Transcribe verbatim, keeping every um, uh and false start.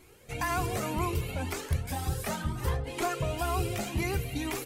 out the roof.